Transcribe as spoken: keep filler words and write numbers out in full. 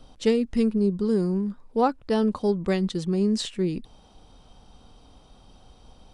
J. Pinkney Bloom walked down Cold Branch's main street.